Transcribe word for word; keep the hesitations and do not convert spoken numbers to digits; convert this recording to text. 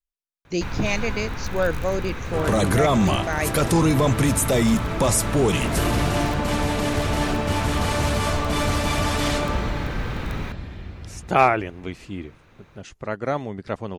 Программа, в которой вам предстоит поспорить. Сталин в эфире. Это наша программа. У микрофона